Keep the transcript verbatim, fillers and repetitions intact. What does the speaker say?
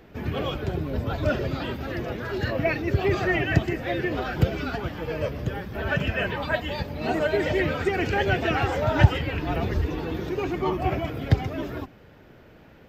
Не спеши, не спеши. Уходи, Дэн, уходи. Не спеши, Серый, дай назад. Сюда, чтобы он...